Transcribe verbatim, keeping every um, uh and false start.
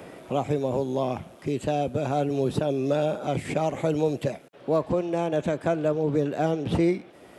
رحمه الله كتابها المسمى الشرح الممتع. وكنا نتكلم بالأمس